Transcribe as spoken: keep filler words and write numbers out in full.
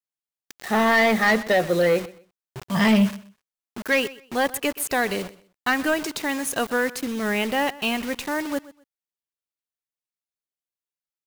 Hi, hi Beverly. Hi. Great, let's get started. I'm going to turn this over to Miranda and return with